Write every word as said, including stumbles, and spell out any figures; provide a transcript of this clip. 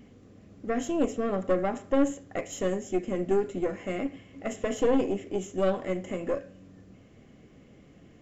Brushing is one of the roughest actions you can do to your hair, especially if it's long and tangled.